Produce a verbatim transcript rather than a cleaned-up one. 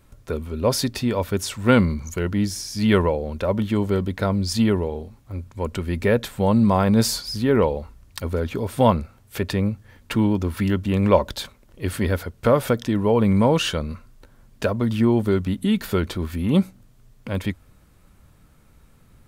The velocity of its rim will be zero. W will become zero. And what do we get? one minus zero, a value of one, fitting to the wheel being locked. If we have a perfectly rolling motion, W will be equal to V, and we